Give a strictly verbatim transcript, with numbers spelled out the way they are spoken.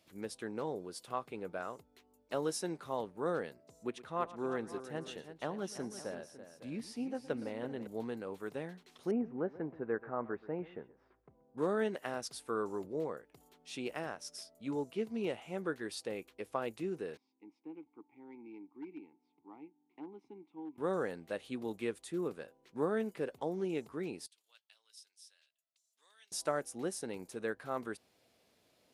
Mister Knoll was talking about? Ellison called Rurin, which caught Rurin's attention. Ellison said, "Do you see that the man and woman over there? Please listen to their conversations." Rurin asks for a reward. She asks, "You will give me a hamburger steak if I do this, instead of preparing the ingredients, right?" Ellison told Rurin that he will give two of it. Rurin could only agree to what Ellison said. Rurin starts listening to their conversation.